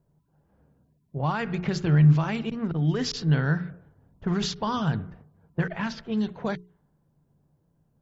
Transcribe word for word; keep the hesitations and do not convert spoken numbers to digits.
Why? Because they're inviting the listener to respond. They're asking a question.